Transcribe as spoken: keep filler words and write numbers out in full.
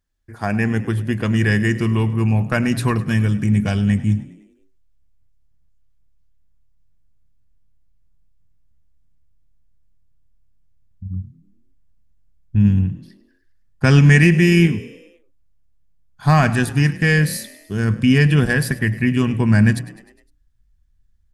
खाने में कुछ भी कमी रह गई तो लोग मौका नहीं छोड़ते हैं गलती निकालने की। हम्म। कल मेरी भी। हाँ, जसबीर के पीए जो है, सेक्रेटरी जो उनको मैनेज